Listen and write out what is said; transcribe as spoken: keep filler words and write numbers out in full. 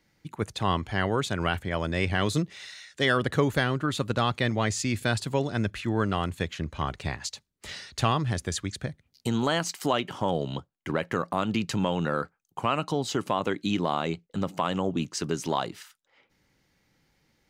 with Tom Powers and Raphaela Nehausen. They are the co-founders of the Doc N Y C Festival and the Pure Nonfiction podcast. Tom has this week's pick. In Last Flight Home, director Andi Timoner chronicles her father Eli in the final weeks of his life.